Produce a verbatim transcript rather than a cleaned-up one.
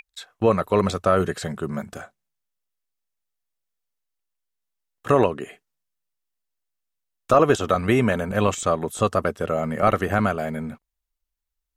vuonna kolmesataayhdeksänkymmentä. Prologi. Talvisodan viimeinen elossa ollut sotaveteraani Arvi Hämäläinen